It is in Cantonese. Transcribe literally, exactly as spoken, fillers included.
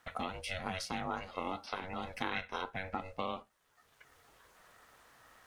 趕住去西灣河泰安街打乒乓波